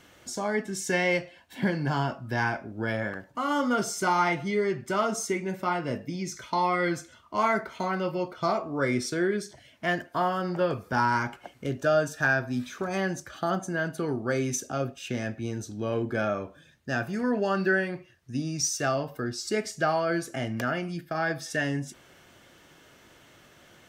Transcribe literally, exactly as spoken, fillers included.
Sorry to say, they're not that rare. On the side here, it does signify that these cars are Carnival Cup racers, and on the back, it does have the Transcontinental Race of Champions logo. Now, if you were wondering, these sell for six dollars and ninety-five cents.